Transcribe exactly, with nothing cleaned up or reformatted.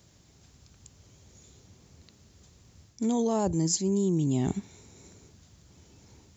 ну ладно извини меня